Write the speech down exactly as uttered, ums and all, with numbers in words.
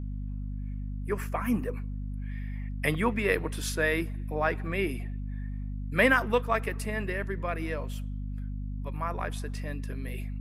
You'll find him. And you'll be able to say, like me, may not look like a ten to everybody else, but my life's a ten to me.